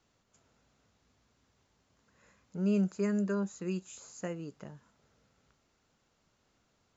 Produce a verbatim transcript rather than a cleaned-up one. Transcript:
нинтендо свитч савита